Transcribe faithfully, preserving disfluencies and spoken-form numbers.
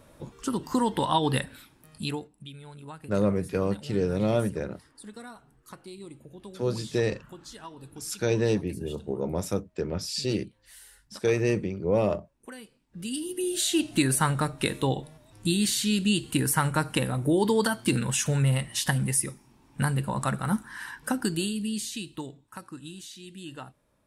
ちょっと黒と青で色微妙に分けて、眺めては綺麗だなみたいな。それから家庭よりこことここ総じてスカイダイビングの方が勝ってますし、スカイダイビングはこれ ディービーシー っていう三角形と イーシービー っていう三角形が合同だっていうのを証明したいんですよ。なんでかわかるかな？各 ディービーシー と各 イーシービー が